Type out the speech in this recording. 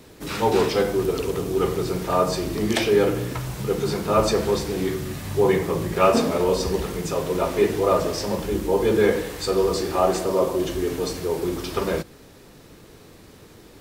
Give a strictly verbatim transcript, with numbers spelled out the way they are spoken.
Mnogo očekuju u reprezentaciji, tim više jer reprezentacija posljednjih u ovim kvalifikacijama, jer osam utakmica, od toga pet poraza, samo tri pobjede, sad dolazi Haris Tabaković koji je postigao koliko četrnaest